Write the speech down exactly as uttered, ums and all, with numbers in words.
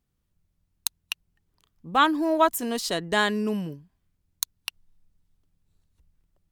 Ban ho wɔte no hyɛ dan no mu.